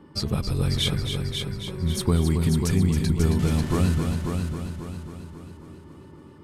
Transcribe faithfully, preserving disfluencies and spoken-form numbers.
Of Appalachia. It's where we continue to build our brand.